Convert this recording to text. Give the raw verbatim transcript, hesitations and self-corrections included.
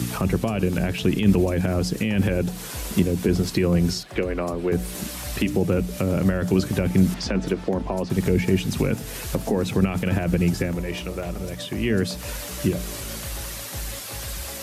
Hunter Biden actually in the White House and had, you know, business dealings going on with people that uh, America was conducting sensitive foreign policy negotiations with. Of course, we're not going to have any examination of that in the next few years. Yeah.